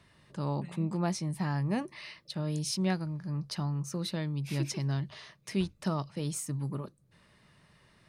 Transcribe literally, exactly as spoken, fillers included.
더 네. 궁금하신 사항은 저희 심야관광청 소셜미디어 채널 트위터, 페이스북으로